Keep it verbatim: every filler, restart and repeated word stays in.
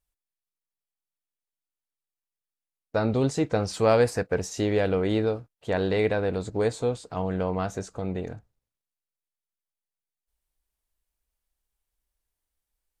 Tan dulce y tan suave se percibe al oído, que alegra de los huesos aún lo más escondido.